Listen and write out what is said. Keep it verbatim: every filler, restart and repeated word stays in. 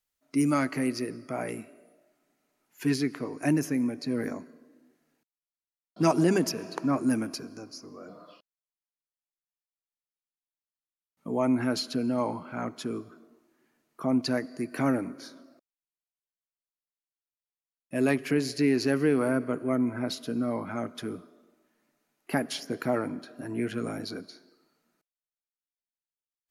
demarcated by physical, anything material. Not limited, not limited, that's the word. One has to know how to contact the current. Electricity is everywhere, but one has to know how to catch the current and utilize it.